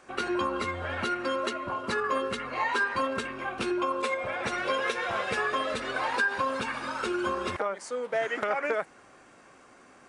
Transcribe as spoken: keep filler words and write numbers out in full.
Coming soon, baby, coming.